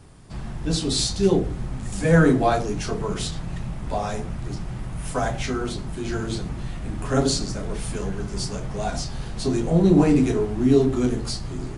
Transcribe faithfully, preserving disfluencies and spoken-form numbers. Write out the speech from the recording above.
This was still very widely traversed by the fractures and fissures and, and crevices that were filled with this lead glass. So the only way to get a real good ex